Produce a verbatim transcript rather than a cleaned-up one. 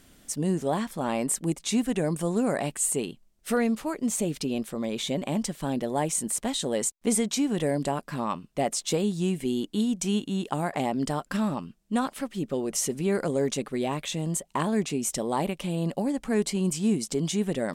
Smooth laugh lines with Juvederm Volure X C. For important safety information and to find a licensed specialist, visit Juvederm dot com. That's J U V E D E R M dot com. Not for people with severe allergic reactions, allergies to lidocaine, or the proteins used in Juvederm.